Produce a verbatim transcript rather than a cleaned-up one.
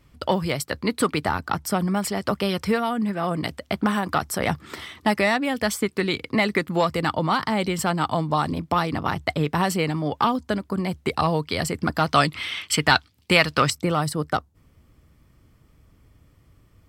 ohjeistet, että nyt sun pitää katsoa. No mä olin silleen, että okei, että hyvä on, hyvä on, että, että mähän katson. Ja näköjään vielä tässä sitten yli neljäkymmentävuotina oma äidin sana on vaan niin painava, että eipähän siinä muu auttanut kuin netti auki. Ja sitten mä katsoin sitä tiedotustilaisuutta